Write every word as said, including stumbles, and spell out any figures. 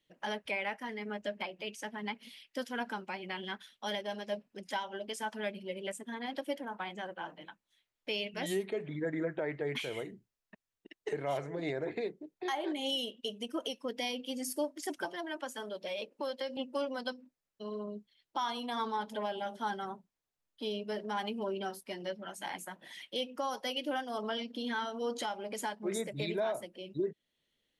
अगर कैड़ा खाना है, मतलब टाइट टाइट सा खाना है, तो थोड़ा कम पानी डालना। और अगर मतलब चावलों के साथ थोड़ा ढीला ढीला सा खाना है, तो फिर थोड़ा पानी ज्यादा डाल देना। फिर बस। ये क्या ढीला ढीला टाइट टाइट सा है भाई? ये राजमा ही है ना ये? अरे नहीं, एक देखो, एक होता है कि जिसको सबका अपना अपना पसंद होता है, एक को होता है बिल्कुल मतलब अम, पानी ना मात्र वाला खाना, कि बस पानी हो ही ना उसके अंदर थोड़ा सा ऐसा। एक का होता है कि थोड़ा नॉर्मल, कि हाँ वो चावलों के साथ तो ये मिक्स करके भी ढीला, खा सके। ये